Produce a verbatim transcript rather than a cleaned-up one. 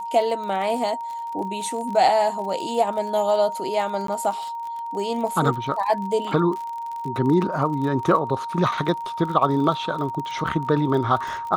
بيتكلم معاها وبيشوف بقى هو ايه عملنا غلط وايه عملنا صح وايه انا المفروض مش يتعدل. حلو. جميل قوي، انت اضفتي لي حاجات كتير عن المشي انا ما كنتش واخد بالي منها.